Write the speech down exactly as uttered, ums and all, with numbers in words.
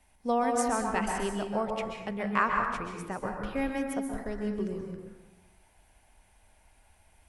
Lawrence found Bessie in the orchard under apple trees that were pyramids of pearly bloom.